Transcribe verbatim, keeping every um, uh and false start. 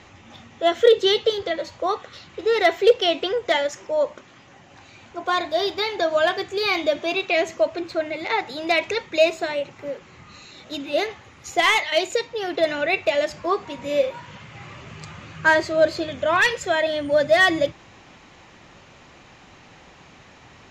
Refrigerating telescope, இது ரெஃப்ளிகேட்டிங் telescope. இங்கே பாருங்கள், இது இந்த உலகத்துலேயே அந்த பெரிய டெலஸ்கோப்புன்னு சொன்னல, அது இந்த இடத்துல பிளேஸ் ஆகிருக்கு. இது சார் ஐசக் நியூட்டனோட டெலஸ்கோப். இது அது ஒரு சில டிராயிங்ஸ் வரையும் போது அதில்